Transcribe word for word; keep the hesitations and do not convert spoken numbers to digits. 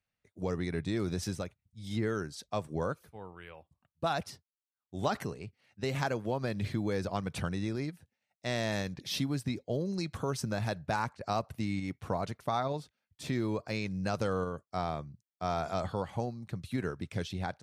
what are we going to do? This is like years of work. For real. But luckily, they had a woman who was on maternity leave, and she was the only person that had backed up the project files to another, um, uh, uh, her home computer, because she had to